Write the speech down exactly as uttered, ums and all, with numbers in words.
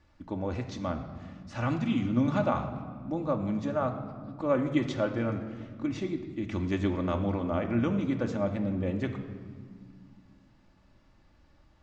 있고 뭐 했지만 사람들이 유능하다, 뭔가 문제나 국가가 위기에 처할 때는 그걸 경제적으로나 뭐로나 이런 능력이 있다 생각했는데 이제